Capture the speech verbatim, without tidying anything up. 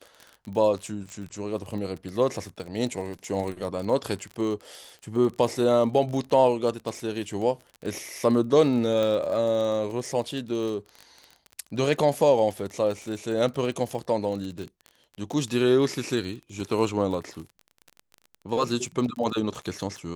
Bah, tu, tu, tu regardes le premier épisode, ça se termine, tu, re- tu en regardes un autre et tu peux, tu peux passer un bon bout de temps à regarder ta série, tu vois. Et ça me donne euh, un ressenti de, de réconfort, en fait. Ça, c'est, c'est un peu réconfortant dans l'idée. Du coup, je dirais aussi série, je te rejoins là-dessus. Vas-y, tu peux me demander une autre question si tu veux.